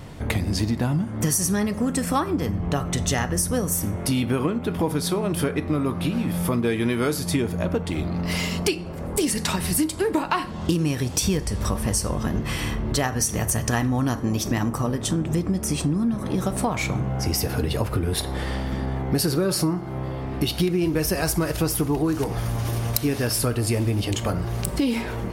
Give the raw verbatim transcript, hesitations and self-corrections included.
Kennen Sie die Dame? Das ist meine gute Freundin, Doktor Jabez Wilson. Die berühmte Professorin für Ethnologie von der University of Aberdeen. Die, diese Teufel sind überall. Emeritierte Professorin. Jabez lehrt seit drei Monaten nicht mehr am College und widmet sich nur noch ihrer Forschung. Sie ist ja völlig aufgelöst. Misses Wilson, ich gebe Ihnen besser erstmal etwas zur Beruhigung. Hier, das sollte Sie ein wenig entspannen. Die